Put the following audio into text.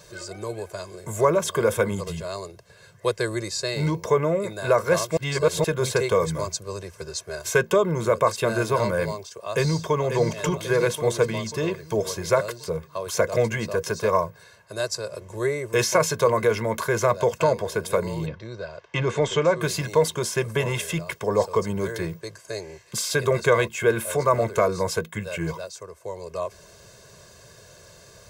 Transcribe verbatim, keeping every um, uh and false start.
Voilà ce que la famille dit. Nous prenons la responsabilité de cet homme. Cet homme nous appartient désormais, et nous prenons donc toutes les responsabilités pour ses actes, sa conduite, et cetera. Et ça, c'est un engagement très important pour cette famille. Ils ne font cela que s'ils pensent que c'est bénéfique pour leur communauté. C'est donc un rituel fondamental dans cette culture.